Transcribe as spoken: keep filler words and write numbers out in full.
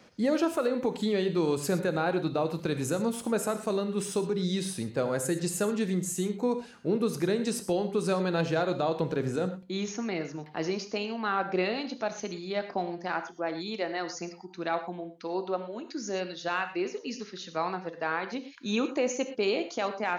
E eu já falei um pouquinho aí do centenário do Dalton Trevisan, vamos começar falando sobre isso. Então, essa edição de vinte e cinco, um dos grandes pontos é homenagear o Dalton Trevisan? Isso mesmo. A gente tem uma grande parceria com o Teatro Guaíra, né, o Centro Cultural como um todo, há muitos anos já, desde o início do festival, na verdade, e o T C P, que é o Teatro